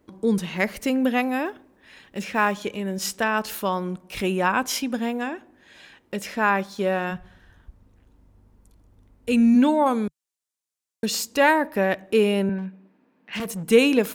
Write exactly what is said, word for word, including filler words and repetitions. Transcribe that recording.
onthechting brengen. Het gaat je in een staat van creatie brengen. Het gaat je enorm versterken in het delen